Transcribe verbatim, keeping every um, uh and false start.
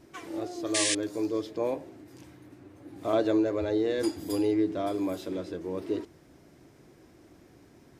अस्सलाम वालेकुम दोस्तों, आज हमने बनाई है भुनी हुई दाल माशाल्लाह से बहुत ही